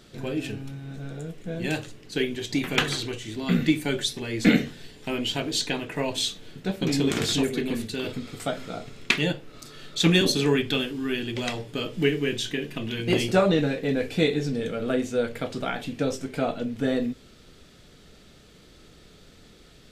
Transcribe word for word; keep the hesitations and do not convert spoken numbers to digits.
equation. Uh, okay. Yeah, so you can just defocus as much as you like, defocus the laser, and then just have it scan across Definitely until it gets soft enough to... I can perfect that. Yeah. Somebody else has already done it really well, but we're, we're just kind of doing It's the... done in a in a kit, isn't it? A laser cutter that actually does the cut and then...